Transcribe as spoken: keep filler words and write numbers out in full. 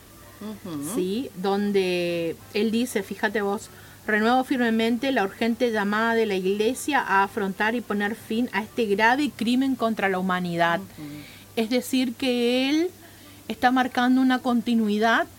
uh-huh. ¿sí? Donde él dice, fíjate vos, renuevo firmemente la urgente llamada de la Iglesia a afrontar y poner fin a este grave crimen contra la humanidad. Uh-huh. Es decir, que él está marcando una continuidad